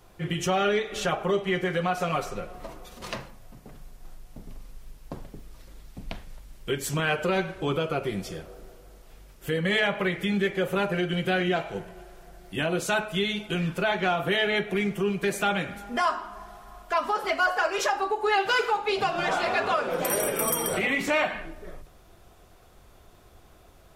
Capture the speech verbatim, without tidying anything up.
În picioare și apropie-te de masa noastră. Îți mai atrag odată atenția. Femeia pretinde că fratele dumitare Iacob i-a lăsat ei întreaga avere printr-un testament. Da, că am fost nevasta lui și am făcut cu el doi copii, domnule judecător. Irise!